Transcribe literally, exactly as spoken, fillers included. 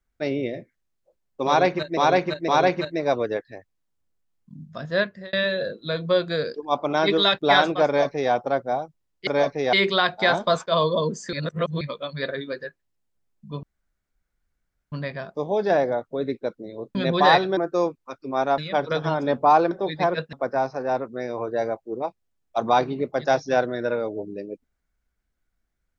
नहीं है। तो तुम्हारा उतना कितने तुम्हारा कितने तुम्हारा कितने का बजट है? बजट है लगभग तुम अपना एक जो लाख के प्लान कर आसपास रहे का। थे यात्रा का, कर रहे थे एक लाख के यात्रा, आसपास का होगा, उससे ना थोड़ा बहुत होगा मेरा भी बजट घूमने का। तो हो जाएगा, कोई दिक्कत नहीं हो। में हो नेपाल जाएगा, में तो तुम्हारा नहीं है खर्च, पूरा घूम हाँ सकते, नेपाल में तो कोई खैर दिक्कत नहीं। पचास हजार में हो जाएगा पूरा, और बाकी के पचास हजार में इधर का घूम लेंगे।